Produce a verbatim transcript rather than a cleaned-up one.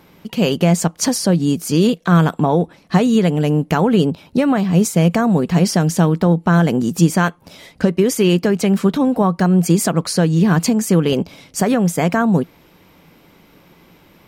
其嘅十七歲兒子阿勒姆喺二零零九年因為喺社交媒體上受到霸凌而自殺。佢表示對政府通過禁止十六歲以下青少年使用社交媒體